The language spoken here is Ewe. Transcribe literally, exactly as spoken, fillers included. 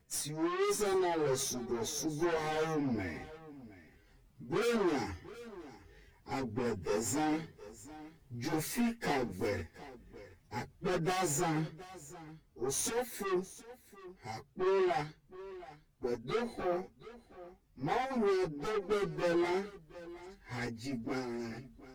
siwo wozãna le subɔsubɔhawo me. Blenya, agbledezã, dzofikagbe, akpedazã, osofo, hakpola, gbedoxɔ, mawunyadɔgbedela, hadzigbalẽ.